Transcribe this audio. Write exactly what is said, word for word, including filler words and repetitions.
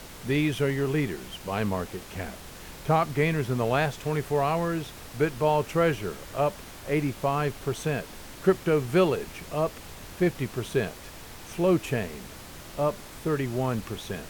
These are your leaders by market cap. Top gainers in the last twenty-four hours, BitBall Treasure up eighty-five percent, Crypto Village up fifty percent, Flowchain up thirty-one percent,